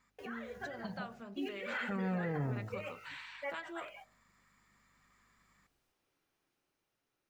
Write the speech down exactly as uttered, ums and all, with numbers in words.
嗯，挣的大部分被被扣走。但是说